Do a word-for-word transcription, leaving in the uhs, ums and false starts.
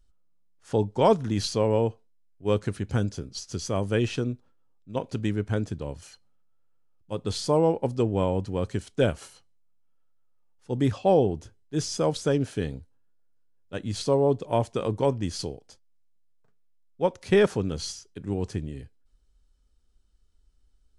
For godly sorrow worketh repentance to salvation, not to be repented of. But the sorrow of the world worketh death. For behold, this selfsame thing, that ye sorrowed after a godly sort, what carefulness it wrought in you!